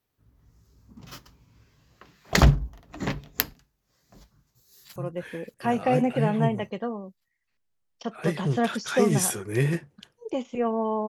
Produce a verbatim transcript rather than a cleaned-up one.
ところです。買い替えなきゃならないんだけど、ちょっと脱落しそうな。高いですよね。いいですよ。